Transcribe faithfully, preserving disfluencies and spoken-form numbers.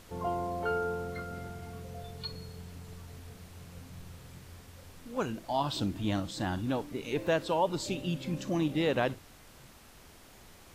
What an awesome piano sound. You know, if that's all the C E two twenty did, I'd